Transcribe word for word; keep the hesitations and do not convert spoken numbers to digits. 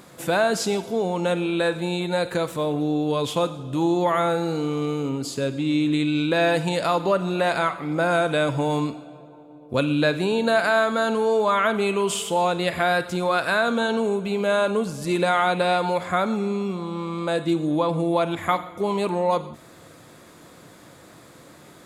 فاسقون الذين كفروا وصدوا عن سبيل الله أضل أعمالهم والذين آمنوا وعملوا الصالحات وآمنوا بما نزل على محمد وهو الحق من رب